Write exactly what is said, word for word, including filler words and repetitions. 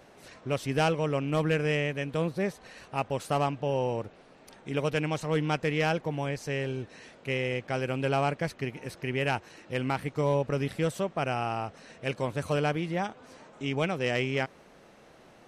Los hidalgos, los nobles de, de entonces apostaban por... Y luego tenemos algo inmaterial, como es el que Calderón de la Barca escribiera El mágico prodigioso para el concejo de la villa, y bueno, de ahí a...